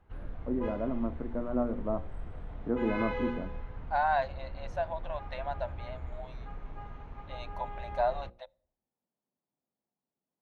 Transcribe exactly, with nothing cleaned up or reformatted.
o llegar a la más cercana a la verdad. Creo que ya no aplica. Ah, e- ese es otro tema también muy eh, complicado, este